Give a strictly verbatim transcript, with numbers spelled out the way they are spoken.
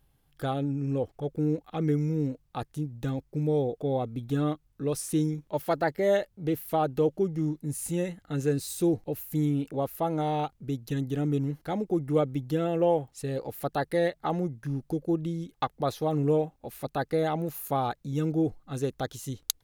Kan lokokun amemu ati dan kumo ko abigyan lɔsen ɔfatake be fa dɔ koju nsien anzɛ nso ɔfin wafanga be gyinagyina menu kamu koju abigyan lɔ sɛ ɔfatake amu ju kokodi akpasua nu lɔ ɔfatake amu fa iyango anzɛ takisi.